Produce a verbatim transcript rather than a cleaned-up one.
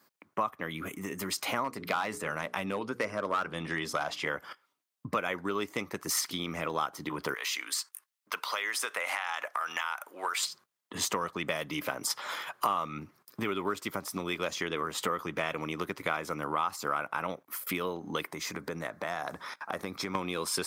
Buckner, you there's talented guys there, and I, I know that they had a lot of injuries last year, but I really think that the scheme had a lot to do with their issues. The players that they had are not worse historically bad defense. Um, they were the worst defense in the league last year. They were historically bad, and when you look at the guys on their roster, I, I don't feel like they should have been that bad. I think Jim O'Neill's system